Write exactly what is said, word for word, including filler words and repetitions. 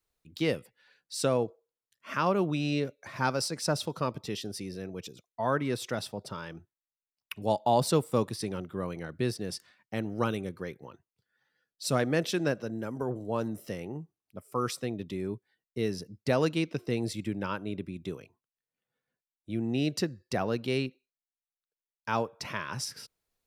give. So how do we have a successful competition season, which is already a stressful time, while also focusing on growing our business and running a great one? So I mentioned that the number one thing, the first thing to do, is delegate the things you do not need to be doing. You need to delegate out tasks